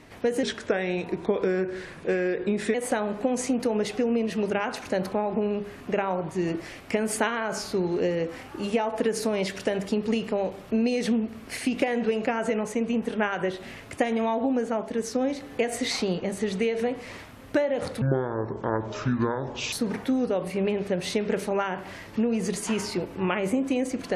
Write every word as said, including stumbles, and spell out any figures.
Pacientes que têm uh, uh, infecção com sintomas pelo menos moderados, portanto com algum grau de cansaço uh, e alterações, portanto que implicam, mesmo ficando em casa e não sendo internadas, que tenham algumas alterações, essas sim, essas devem, para retomar atividades. Sobretudo, obviamente, estamos sempre a falar no exercício mais intenso e, portanto,